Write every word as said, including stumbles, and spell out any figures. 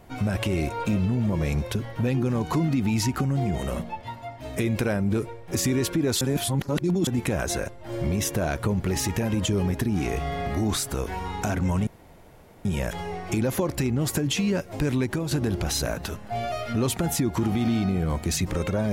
ma che in un momento vengono condivisi con ognuno. Entrando si respira di bus di casa, mista complessità di geometrie, gusto, armonia e la forte nostalgia per le cose del passato. Lo spazio curvilineo che si protrae